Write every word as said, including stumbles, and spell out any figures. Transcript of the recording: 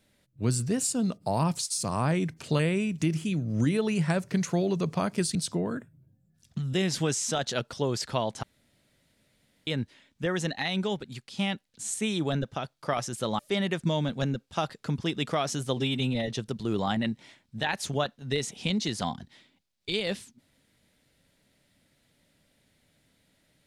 Was this an offside play? Did he really have control of the puck as he scored? This was such a close call. And there was an angle, but you can't see when the puck crosses the line. Definitive moment when the puck completely crosses the leading edge of the blue line, and that's what this hinges on. If